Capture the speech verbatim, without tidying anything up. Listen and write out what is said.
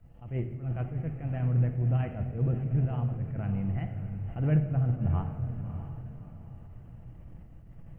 අපේ ලංකා ක්‍රිකට් කණ්ඩායමට දැක්වූ දායකත්වය ඔබ කිසිදාම කරන්නේ නැහැ. අද වැඩසටහන සඳහා